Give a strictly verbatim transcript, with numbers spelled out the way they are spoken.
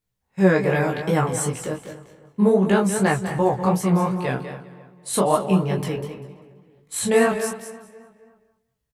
Högröd i ansiktet. Modern snett bakom sin make. Sa ingenting. Snöt